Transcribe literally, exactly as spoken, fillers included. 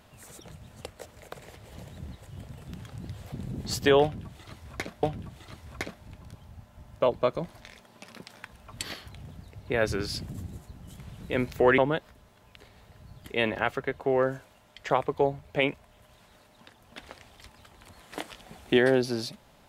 Steel belt buckle. He has his M forty helmet in Africa Corps tropical paint. Here is his